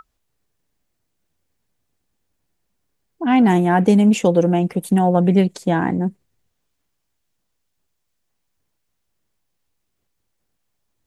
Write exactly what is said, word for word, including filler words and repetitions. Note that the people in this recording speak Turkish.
Aynen ya, denemiş olurum, en kötü ne olabilir ki yani.